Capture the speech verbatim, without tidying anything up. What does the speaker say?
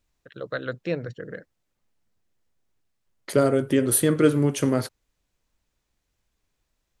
lo cual lo entiendes, yo creo. Claro, entiendo. Siempre es mucho más